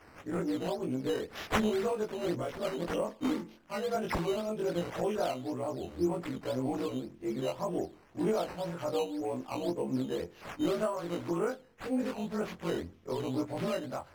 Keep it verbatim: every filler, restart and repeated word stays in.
이런 얘기하고 있는데 김문성 대통령이 말씀하신 것처럼 한일 간의 주변상황들에 대해서 거의 다 양보를 하고 의원들 입장에 오는 얘기를 하고 우리가 사실 가져온 건 아무것도 없는데 이런 상황에서 이거를 핵미드 컴플렉스 프레임 여기서 우리가 벗어나야 된다.